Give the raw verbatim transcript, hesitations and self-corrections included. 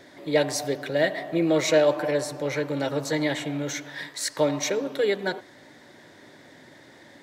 Jak zwykle, mimo że okres Bożego Narodzenia się już skończył, to jednak